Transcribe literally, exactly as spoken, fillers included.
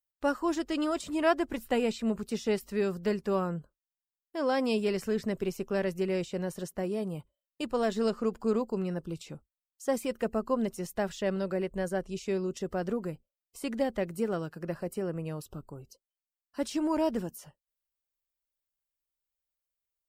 Похоже, ты не очень рада предстоящему путешествию в Дельтуан. Элания еле слышно пересекла разделяющее нас расстояние и положила хрупкую руку мне на плечо. Соседка по комнате, ставшая много лет назад еще и лучшей подругой, всегда так делала, когда хотела меня успокоить. А чему радоваться?